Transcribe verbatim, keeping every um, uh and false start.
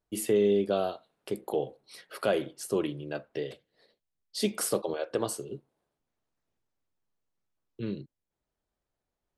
異性が結構深いストーリーになって、シックスとかもやってます？うん。